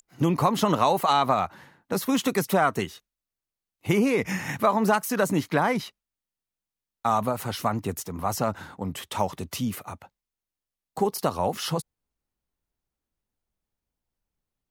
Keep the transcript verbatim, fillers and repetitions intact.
Nun komm schon rauf, Ava. Das Frühstück ist fertig. Hehe, warum sagst du das nicht gleich? Ava verschwand jetzt im Wasser und tauchte tief ab. Kurz darauf schoss